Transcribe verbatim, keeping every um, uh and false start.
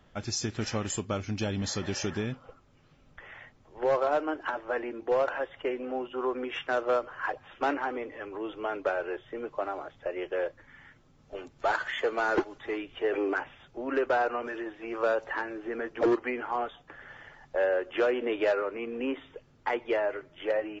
حتی سه تا چهار صبح براشون جریمه صادر شده؟ واقعا من اولین بار هست که این موضوع رو میشنوم. حتما همین امروز من بررسی میکنم از طریق اون بخش مربوطه ای که مسئول برنامه ریزی و تنظیم دوربین هاست. جای نگرانی نیست. اگر جری